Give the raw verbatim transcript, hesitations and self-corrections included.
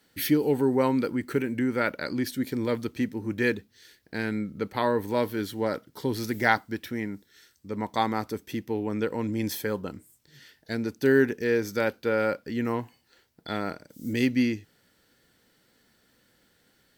we feel overwhelmed that we couldn't do that, at least we can love the people who did. And the power of love is what closes the gap between the maqamat of people when their own means failed them. And the third is that, uh, you know, uh, maybe